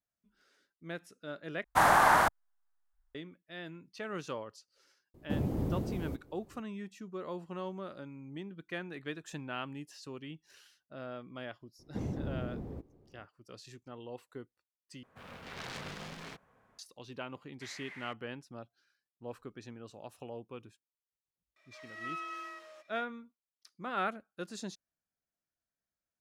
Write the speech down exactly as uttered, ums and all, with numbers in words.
met uh, Electro en Charizard. En dat team heb ik ook van een YouTuber overgenomen. Een minder bekende. Ik weet ook zijn naam niet, sorry. Uh, maar ja, goed. uh, ja, goed. Als je zoekt naar Love Cup team. Als je daar nog geïnteresseerd naar bent. Maar Love Cup is inmiddels al afgelopen. Dus misschien ook niet. Um, maar het is een